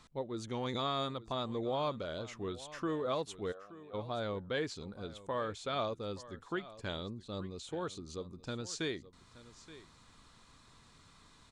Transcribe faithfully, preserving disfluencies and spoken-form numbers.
What was going on upon the Wabash was true elsewhere in the Ohio Basin as far south as the creek towns on the sources of the Tennessee.